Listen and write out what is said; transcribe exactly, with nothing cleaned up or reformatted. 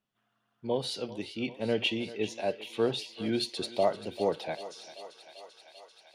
Most of the heat energy is at first used to start the vortex.